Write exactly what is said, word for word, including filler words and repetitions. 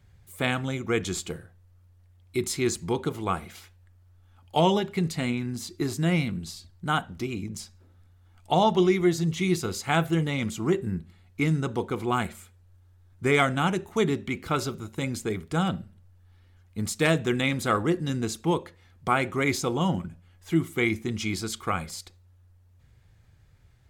Family Register. It's his book of life. All it contains is names, not deeds. All believers in Jesus have their names written in the book of life. They are not acquitted because of the things they've done. Instead, their names are written in this book by grace alone, through faith in Jesus Christ.